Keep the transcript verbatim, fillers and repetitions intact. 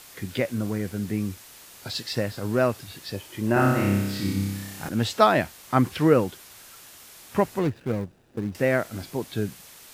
could get in the way of him being a success, a relative success between now and the Mestalla. I'm thrilled, properly thrilled that he's there, and I spoke to